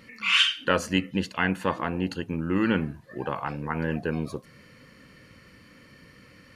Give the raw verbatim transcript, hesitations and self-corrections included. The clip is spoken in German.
Das liegt nicht einfach an niedrigen Löhnen oder an mangelndem Sozialismus.